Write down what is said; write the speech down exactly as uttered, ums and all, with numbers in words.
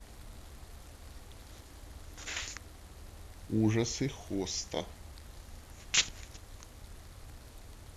ужасы хоста